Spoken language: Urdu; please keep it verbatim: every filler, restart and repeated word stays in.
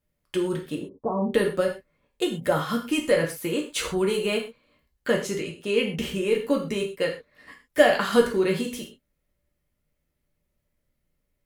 ٹور کے کاؤنٹر پر ایک گاہک کی طرف سے چھوڑے گئے کچرے کے ڈھیر کو دیکھ کر کراہت ہو رہی تھی۔